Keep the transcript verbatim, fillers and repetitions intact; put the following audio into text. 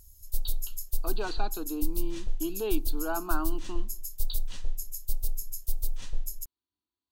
Ọjọ́ Saturday ní ilé ìtura máa ń kún.